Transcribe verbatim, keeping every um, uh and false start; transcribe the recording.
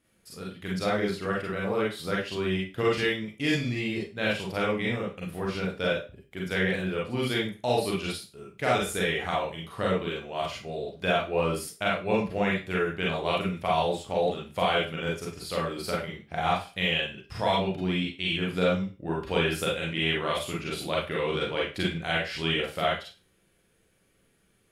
So Gonzaga's director of analytics, was actually coaching in the national title game. Unfortunate that Gonzaga ended up losing. Also, just gotta say how incredibly unwatchable that was. At one point, there had been eleven fouls called in five minutes at the start of the second half, and probably eight of them were plays that N B A refs would just let go that like didn't actually affect